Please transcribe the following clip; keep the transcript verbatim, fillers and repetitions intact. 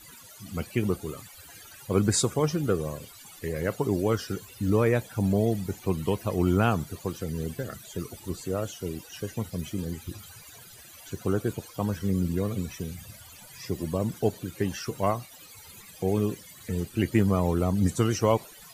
מכיר בכולם. אבל בסופו של דבר, היה פה אירוע שלא היה כמו בתולדות העולם, ככל שאני יודע, של אוכלוסייה של שש מאות וחמישים אלף איש, שקולטת תוך כמה שנים מיליון אנשים, שרובם או פליטי שואה, או פליטים מהעולם, ניצולי שואה,